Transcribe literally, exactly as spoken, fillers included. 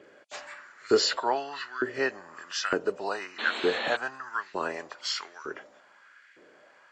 The scrolls were hidden inside the blade of the heaven-reliant sword.